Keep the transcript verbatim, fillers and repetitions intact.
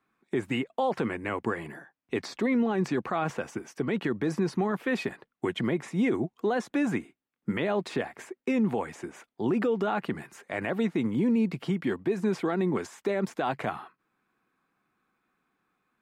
is the ultimate no-brainer. It streamlines your processes to make your business more efficient, which makes you less busy. Mail checks, invoices, legal documents, and everything you need to keep your business running with Stamps dot com.